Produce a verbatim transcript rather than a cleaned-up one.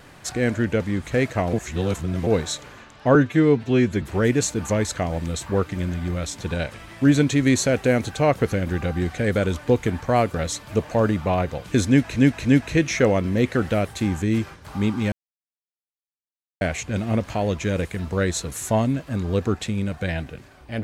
Andrew W K column, If You Live in the Voice, arguably the greatest advice columnist working in the U S today. Reason T V sat down to talk with Andrew W K about his book in progress, The Party Bible, his new new, new kids show on Maker dot T V, Meet Me An Unapologetic embrace of fun and libertine abandon.